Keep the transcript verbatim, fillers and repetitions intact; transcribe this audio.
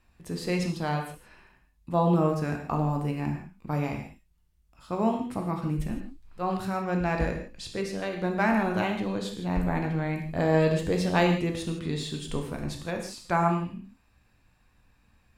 de sesamzaad, walnoten, allemaal dingen waar jij gewoon van kan genieten. Dan gaan we naar de specerij. Ik ben bijna aan het eind, jongens. We zijn er bijna doorheen. Uh, de specerijen, dips, snoepjes, zoetstoffen en spreads staan